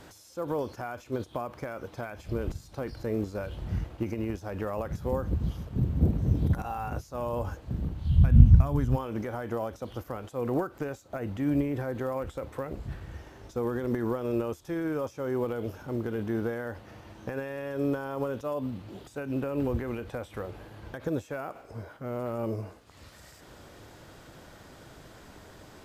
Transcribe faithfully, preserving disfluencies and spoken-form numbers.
Several attachments, Bobcat attachments, type things that you can use hydraulics for. Uh, so I always wanted to get hydraulics up the front. So to work this, I do need hydraulics up front. So we're going to be running those too. I'll show you what I'm, I'm going to do there. And then uh, when it's all said and done, we'll give it a test run. Back in the shop. Um,